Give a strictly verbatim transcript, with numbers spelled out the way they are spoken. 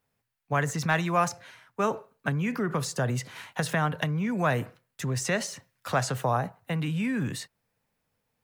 Why does this matter, you ask? Well, a new group of studies has found a new way to assess, classify, and use